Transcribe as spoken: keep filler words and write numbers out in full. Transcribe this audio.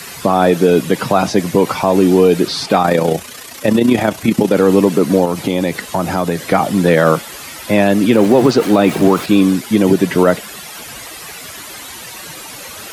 by the, the classic book Hollywood style. And then you have people that are a little bit more organic on how they've gotten there. And, you know, what was it like working, you know, with the direct